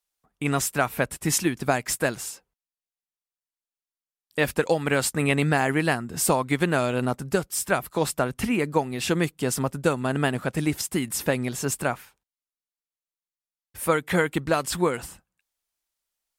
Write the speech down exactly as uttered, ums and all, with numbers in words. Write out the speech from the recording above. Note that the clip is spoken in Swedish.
innan straffet till slut verkställs. Efter omröstningen i Maryland sa guvernören att dödsstraff kostar tre gånger så mycket som att döma en människa till livstidsfängelsestraff. För Kirk Bloodsworth